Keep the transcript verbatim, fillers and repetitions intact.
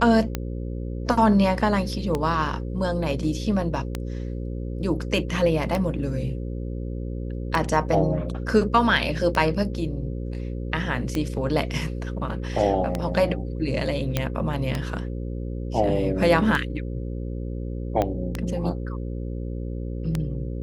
เออตอนเนี้ยกำลังคิดอยู่ว่าเมืองไหนดีที่มันแบบอยู่ติดทะเลอะได้หมดเลยอาจจะเป็อ๋อนคือเป้าหมายคือไปเพื่อกินอาหารซีฟู้ดแหละแต่ว่าอ๋อแบบฮอกไกโดหรืออะไรอย่างเงี้ยประมาณเนี้ยค่ะอ๋อใช่พยายามหาอยู่อ๋อก็จะมีครับเกาะอืม